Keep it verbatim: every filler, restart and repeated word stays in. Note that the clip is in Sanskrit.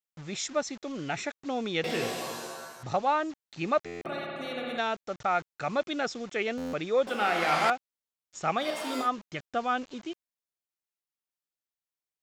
विश्वसितुं न शक्नोमि यत् भवान् किमपि प्रयत्नेन विना तथा कमपि न सूचयन् परियोजनायाः समयसीमां त्यक्तवान् इति।